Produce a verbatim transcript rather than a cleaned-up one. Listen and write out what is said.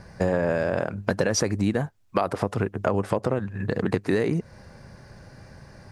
آه، مدرسة جديدة بعد فترة، أول فترة ال- الابتدائي.